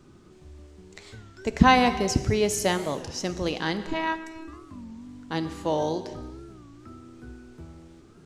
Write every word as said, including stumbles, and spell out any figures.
The kayak is pre-assembled. Simply unpack, unfold,